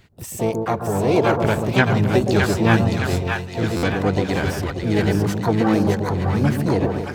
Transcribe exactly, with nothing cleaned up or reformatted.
Se apodera prácticamente y océánico el cuerpo de Gracia, y veremos cómo ella, como una fiera,